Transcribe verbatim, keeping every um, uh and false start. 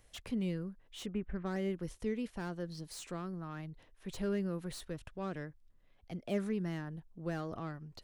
Each canoe should be provided with thirty fathoms of strong line for towing over swift water, and every man well armed.